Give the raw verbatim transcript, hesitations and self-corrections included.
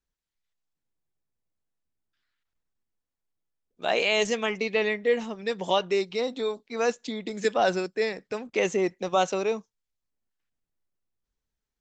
भाई ऐसे multi talented हमने बहुत देखे हैं जो कि बस चीटिंग से पास होते हैं, तुम कैसे इतने पास हो रहे हो?